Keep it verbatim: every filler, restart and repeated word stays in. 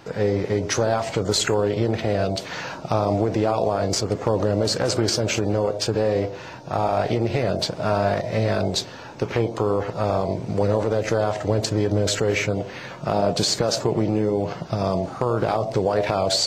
A, a draft of the story in hand um, with the outlines of the program as, as we essentially know it today uh, in hand. Uh, and the paper um, went over that draft, went to the administration, uh, discussed what we knew, um, heard out the White House,